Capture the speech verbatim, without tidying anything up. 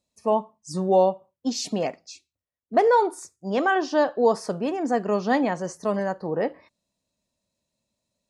zło i śmierć. Będąc niemalże uosobieniem zagrożenia ze strony natury,